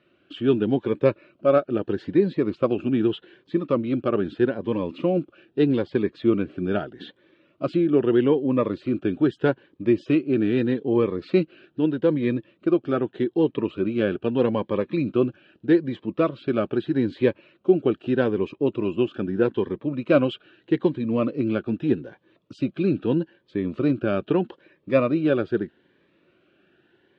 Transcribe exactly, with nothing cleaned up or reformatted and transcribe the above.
demócrata para la presidencia de Estados Unidos, sino también para vencer a Donald Trump en las elecciones generales. Así lo reveló una reciente encuesta de C N N O R C, donde también quedó claro que otro sería el panorama para Clinton de disputarse la presidencia con cualquiera de los otros dos candidatos republicanos que continúan en la contienda. Si Clinton se enfrenta a Trump, ganaría las elecciones.